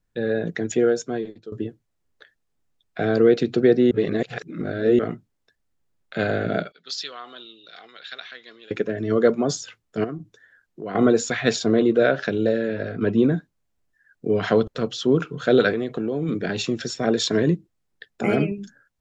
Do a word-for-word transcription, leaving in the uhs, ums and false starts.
آه، كان في رواية اسمها يوتوبيا. آه، رواية يوتوبيا دي بيناها هي آه، بصي، هو عمل عمل خلق حاجة جميلة كده. يعني هو جاب مصر، تمام، وعمل الساحل الشمالي ده خلاه مدينة، وحوطها بسور، وخلى الأغنياء كلهم عايشين في الساحل الشمالي، تمام. ايوه.